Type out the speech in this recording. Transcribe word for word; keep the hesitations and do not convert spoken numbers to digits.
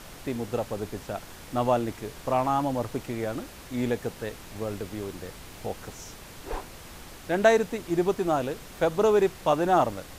മുദ്ര പതിപ്പിച്ച നവാൽനിക്ക് പ്രണാമമർപ്പിക്കുകയാണ് ഈ ലക്കത്തെ വേൾഡ് വ്യൂവിൻ്റെ ഫോക്കസ്. രണ്ടായിരത്തി ഇരുപത്തിനാല് ഫെബ്രുവരി പതിനാറിന്